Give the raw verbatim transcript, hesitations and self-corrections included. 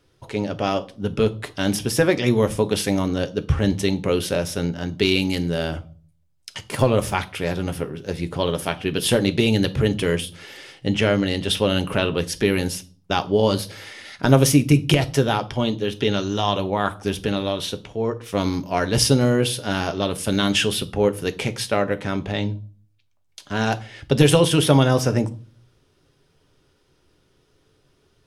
talking about the book, and specifically we're focusing on the, the printing process and, and being in the, I call it a factory. I don't know if, it, if you call it a factory, but certainly being in the printers in Germany, and just what an incredible experience that was. And obviously to get to that point, there's been a lot of work. There's been a lot of support from our listeners, uh, a lot of financial support for the Kickstarter campaign. Uh, but there's also someone else, I think,